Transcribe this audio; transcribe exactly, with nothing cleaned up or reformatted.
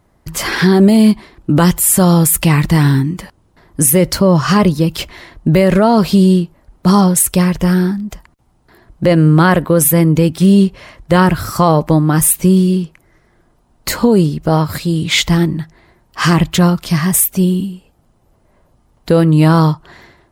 همه بدساز کردند، ز تو هر یک به راهی باز کردند. به مرگ و زندگی در خواب و مستی، تویی با خویشتن هر جا که هستی. دنیا